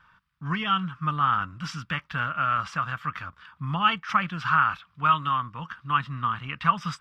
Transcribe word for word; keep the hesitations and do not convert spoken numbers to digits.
Rian Milan, this is back to uh, South Africa. My Traitor's Heart, well-known book, nineteen ninety. It tells us